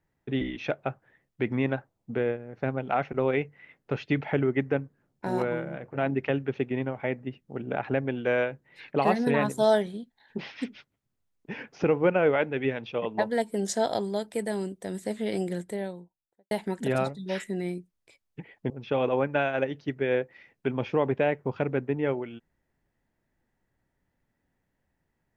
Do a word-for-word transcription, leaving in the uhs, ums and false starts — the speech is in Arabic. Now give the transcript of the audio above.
تشتري شقة بجنينة، ب- فاهم العارف اللي هو ايه، تشطيب حلو جدا، اه اه. ويكون عندي كلب في الجنينة والحاجات دي والأحلام ال- كلام العصر يعني. العصاري. بس ربنا يوعدنا بيها إن شاء الله. قبلك ان شاء الله كده وانت مسافر انجلترا وفاتح مكتب يا تشطيبات هناك. إن شاء الله، وأنا ألاقيكي ب- بالمشروع بتاعك وخربة الدنيا وال...